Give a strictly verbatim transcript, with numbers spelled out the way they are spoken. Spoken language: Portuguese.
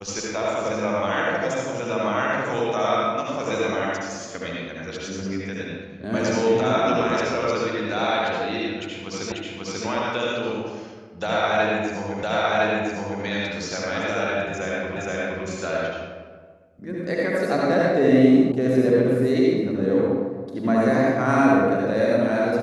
Você está fazendo a marca, mas está fazendo a marca voltar, não fazendo a marca especificamente, né? Mas acho que vocês não entendem. É. Mas voltado mais para a usabilidade ali, tipo, você, tipo, você não é tanto da área de desenvolvimento, da área de desenvolvimento, você é mais da área de design, design e publicidade. É que até tem, que seria perfeito, entendeu? Que, mas é raro, que até na área